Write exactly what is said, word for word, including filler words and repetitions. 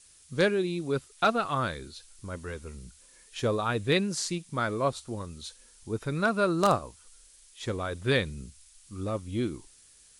Verily, with other eyes, my brethren, shall I then seek my lost ones, with another love shall I then love you.